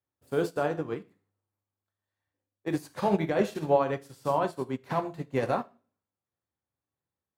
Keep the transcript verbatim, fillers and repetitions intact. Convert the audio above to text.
the first day of the week. It is a congregation-wide exercise where we come together